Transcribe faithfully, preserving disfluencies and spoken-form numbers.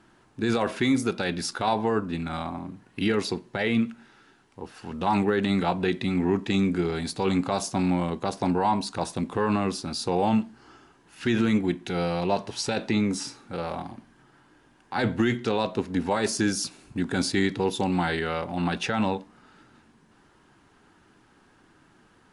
These are things that I discovered in uh, years of pain, of downgrading, updating, rooting, uh, installing custom, uh, custom ROMs, custom kernels and so on, fiddling with uh, a lot of settings. Uh, I bricked a lot of devices. You can see it also on my, uh, on my channel.